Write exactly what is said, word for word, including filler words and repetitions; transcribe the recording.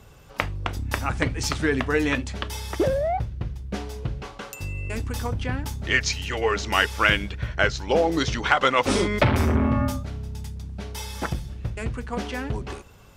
I think this is really brilliant. Apricot jam? It's yours, my friend, as long as you have enough... Apricot jam? Will do.